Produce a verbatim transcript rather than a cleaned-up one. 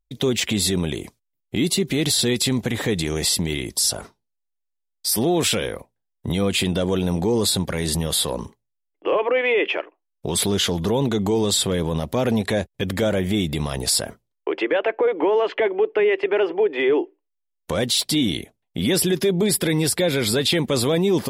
точки Земли. И теперь с этим приходилось смириться. «Слушаю», — не очень довольным голосом произнес он. «Добрый вечер», — услышал Дронго голос своего напарника Эдгара Вейдеманиса. «У тебя такой голос, как будто я тебя разбудил». «Почти. Если ты быстро не скажешь, зачем позвонил, то